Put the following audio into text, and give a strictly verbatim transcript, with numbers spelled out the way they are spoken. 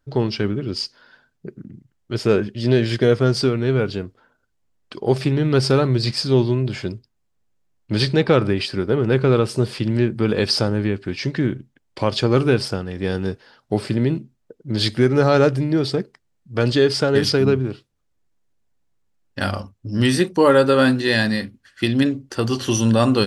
konuşabiliriz. Mesela yine Yüzüklerin Efendisi örneği vereceğim. O filmin mesela müziksiz olduğunu düşün. Müzik ne kadar değiştiriyor değil mi? Ne kadar aslında filmi böyle efsanevi yapıyor. Çünkü parçaları da efsaneydi. Yani o filmin müziklerini hala dinliyorsak bence efsanevi Kesin. sayılabilir. Ya müzik bu arada bence yani filmin tadı tuzundan da